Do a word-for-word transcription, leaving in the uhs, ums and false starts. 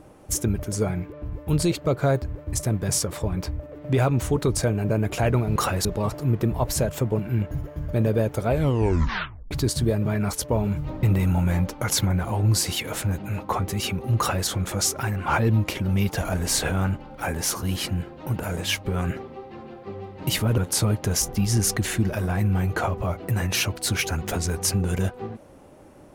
letzte Mittel sein. Unsichtbarkeit ist dein bester Freund. Wir haben Fotozellen an deiner Kleidung angebracht und mit dem Offset verbunden. Wenn der Wert drei Euro leuchtest du wie ein Weihnachtsbaum. In dem Moment, als meine Augen sich öffneten, konnte ich im Umkreis von fast einem halben Kilometer alles hören, alles riechen und alles spüren. Ich war überzeugt, dass dieses Gefühl allein meinen Körper in einen Schockzustand versetzen würde.